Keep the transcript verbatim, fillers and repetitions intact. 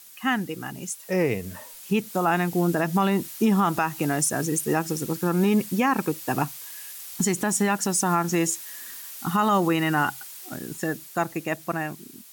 Candymanista? En. Hittolainen kuuntele. Mä olin ihan pähkinöissään siis jaksossa, koska se on niin järkyttävä. Siis tässä jaksossahan siis Halloweenina se Tarkki Kepponen